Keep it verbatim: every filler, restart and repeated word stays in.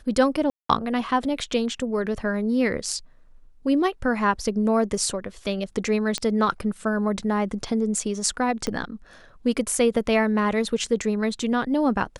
We don't get along, and I haven't exchanged a word with her in years. We might perhaps ignore this sort of thing if the dreamers did not confirm or deny the tendencies ascribed to them. We could say that they are matters which the dreamers do not know about